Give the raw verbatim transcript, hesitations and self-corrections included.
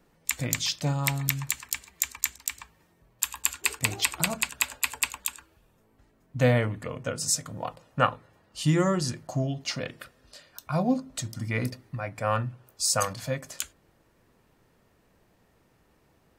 page down, page up. There we go, there's the second one. Now, here's a cool trick. I will duplicate my gun sound effect.